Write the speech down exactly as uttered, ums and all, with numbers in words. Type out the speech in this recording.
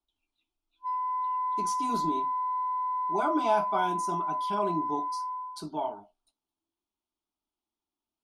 Excuse me, where may I find some accounting books to borrow?